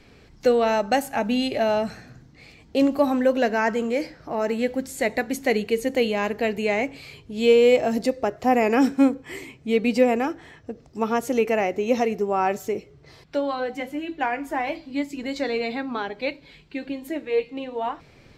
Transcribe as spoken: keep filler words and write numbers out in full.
तो बस अभी इनको हम लोग लगा देंगे। और ये कुछ सेटअप इस तरीके से तैयार कर दिया है। ये जो पत्थर है ना ये भी जो है ना वहाँ से लेकर आए थे, ये हरिद्वार से। तो जैसे ही प्लांट्स आए ये सीधे चले गए हैं मार्केट, क्योंकि इनसे वेट नहीं हुआ।